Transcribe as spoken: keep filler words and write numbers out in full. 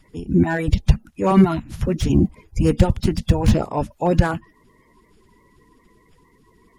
married Toyoma Fujin, the adopted daughter of Oda